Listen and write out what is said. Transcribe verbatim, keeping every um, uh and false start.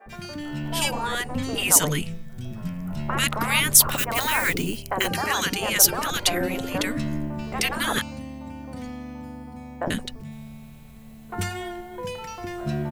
He won easily. But Grant's popularity and ability as a military leader did not.